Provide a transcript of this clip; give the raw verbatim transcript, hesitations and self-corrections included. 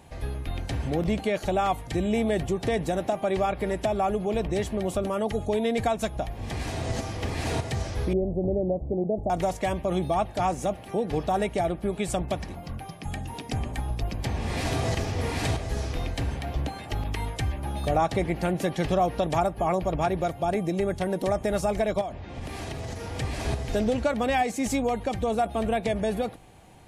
मोदी के खिलाफ दिल्ली में जुटे जनता परिवार के नेता। लालू बोले, देश में मुसलमानों को कोई नहीं निकाल सकता। पीएम से मिले लेफ्ट के लीडर, शारदा स्कैम पर हुई बात, कहा जब्त हो घोटाले के आरोपियों की संपत्ति। कड़ाके की ठंड से ठिठुरा उत्तर भारत, पहाड़ों पर भारी बर्फबारी, दिल्ली में ठंड ने तोड़ा तेरह साल का रिकॉर्ड। तेंदुलकर बने आईसीसी वर्ल्ड कप दो हज़ार पंद्रह के एम्बेसडर।